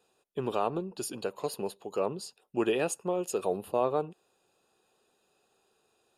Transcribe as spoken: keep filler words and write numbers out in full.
Im Rahmen des Interkosmos-Programms wurde erstmals Raumfahrern